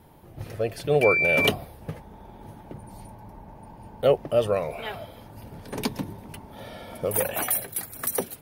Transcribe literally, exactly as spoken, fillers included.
I think it's gonna work now. Nope, I was wrong. No. Okay.